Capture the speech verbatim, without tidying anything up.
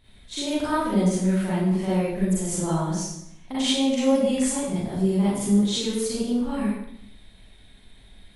She had confidence in her friend, the Fairy Princess of Oz, and she enjoyed the excitement of the events in which she was taking part.